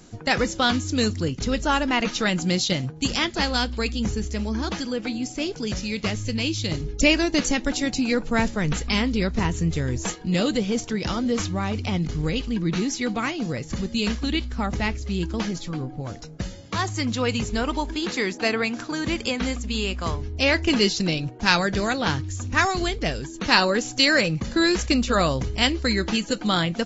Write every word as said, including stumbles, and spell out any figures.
that responds smoothly to its automatic transmission. The anti-lock braking system will help deliver you safely to your destination. Tailor the temperature to your preference and your passengers. Know the history on this ride and greatly reduce your buying risk with the included Carfax Vehicle History Report. Plus, enjoy these notable features that are included in this vehicle: air conditioning, power door locks, power windows, power steering, cruise control. And for your peace of mind, the